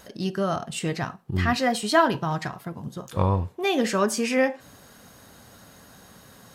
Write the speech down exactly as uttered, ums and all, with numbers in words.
一个学长，他是在学校里帮我找份工作。哦，那个时候其实